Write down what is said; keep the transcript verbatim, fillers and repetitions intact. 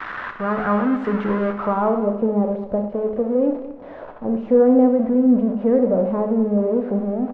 Well, Ellen, said Julia Cloud, looking at her speculatively, I'm sure I never dreamed you cared about having me away from here.